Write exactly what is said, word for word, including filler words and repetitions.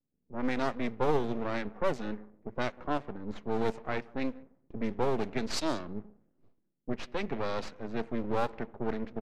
I may not be bold when I am present with that confidence wherewith I think to be bold against some, which think of us as if we walked according to the